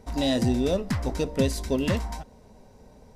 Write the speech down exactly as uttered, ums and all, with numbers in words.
আপনি as usual ওকে press করলে